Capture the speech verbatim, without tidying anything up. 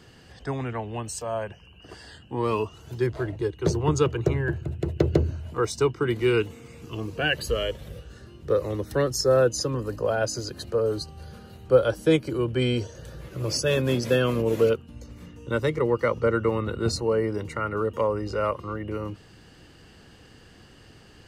doing it on one side, well, it did pretty good because the ones up in here are still pretty good on the back side, but on the front side, some of the glass is exposed. But I think it will be, I'm gonna sand these down a little bit, and I think it'll work out better doing it this way than trying to rip all these out and redo them.